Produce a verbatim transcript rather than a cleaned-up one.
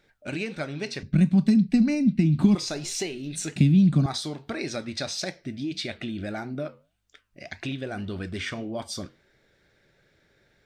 Rientrano invece prepotentemente in corsa i Saints, che vincono a sorpresa diciassette dieci a Cleveland, a Cleveland dove Deshaun Watson